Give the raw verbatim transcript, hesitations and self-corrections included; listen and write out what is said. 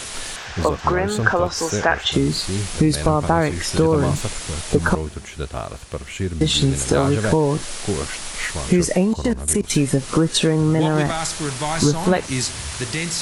of grim, colossal statues whose barbaric stories the traditions still record, whose ancient cities of glittering minarets reflect